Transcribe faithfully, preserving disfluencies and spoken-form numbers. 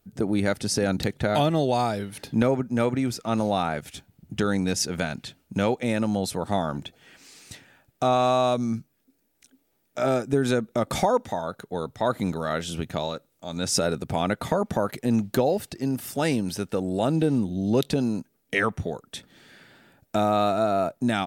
that we have to say on TikTok? Unalived. No, nobody was unalived during this event. No animals were harmed. Um, uh, there's a, a car park, or a parking garage as we call it, on this side of the pond. A car park engulfed in flames at the London Luton Airport. Uh, now,